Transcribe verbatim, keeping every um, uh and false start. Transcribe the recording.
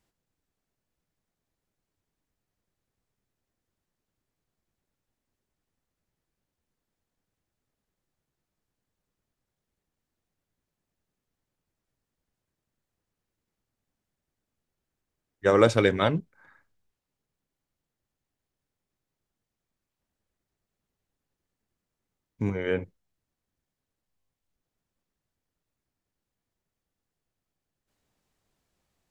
¿Y hablas alemán? Muy bien.